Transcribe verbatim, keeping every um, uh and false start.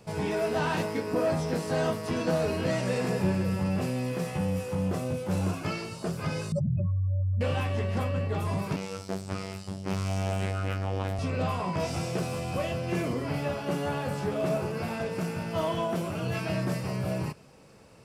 Feel like you pushed yourself to the limit. Feel like you're come and gone. Too long. When you realize your life on a limit.